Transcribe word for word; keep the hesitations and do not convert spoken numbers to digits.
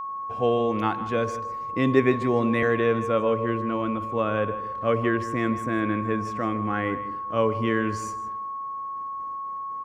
whole, not just individual narratives of, oh, here's Noah and the flood, oh, here's Samson and his strong might, oh, here's